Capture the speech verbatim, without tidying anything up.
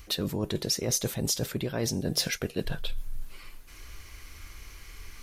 wurde das erste Fenster für die Reisenden zersplittert.